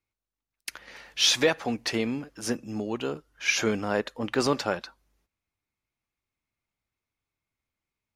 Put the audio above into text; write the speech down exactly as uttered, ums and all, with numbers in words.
Schwerpunktthemen sind Mode, Schönheit und Gesundheit.